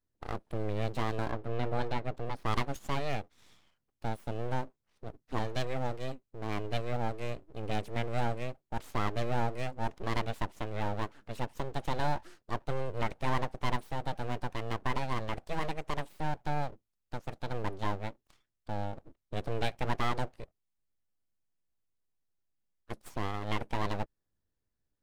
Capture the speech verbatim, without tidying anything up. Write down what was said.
अब तुम ये जानो, अब तुमने बोल दिया कि तुम्हें सारा कुछ चाहिए तो सुन लो, हल्दी भी होगी, मेहंदी भी होगी, एंगेजमेंट भी होगी और शादी भी होगी और तुम्हारा रिसेप्शन भी होगा। रिसेप्शन तो चलो अब तुम लड़के वाले की तरफ से हो तो तुम्हें तो करना पड़ेगा, लड़की वाले की तरफ से हो तो तो फिर तो तुम बच जाओगे। तो ये तुम देख के बता दो कि अच्छा लड़के वाले